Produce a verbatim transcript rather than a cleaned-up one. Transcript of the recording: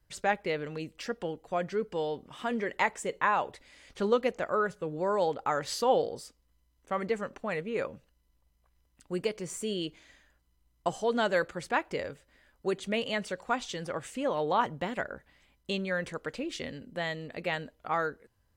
perspective and we triple, quadruple, hundred X it out to look at the earth, the world, our souls from a different point of view, we get to see a whole nother perspective, which may answer questions or feel a lot better in your interpretation than, again, our